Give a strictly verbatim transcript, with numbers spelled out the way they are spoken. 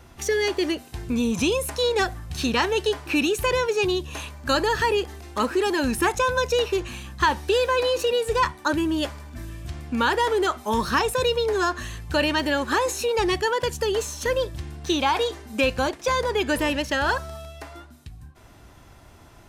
アクションアイテムニジンスキーのきらめきクリスタルオブジェに、この春お風呂のうさちゃんモチーフハッピーバニーシリーズがお目見え。マダムのおはいそリビングをこれまでのファンシーな仲間たちと一緒にキラリデコっちゃうのでございましょう。